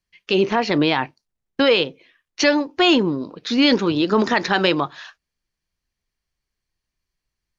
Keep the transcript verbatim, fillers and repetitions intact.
给他什么呀？对，争贝母，制定出一个，我们看川贝母。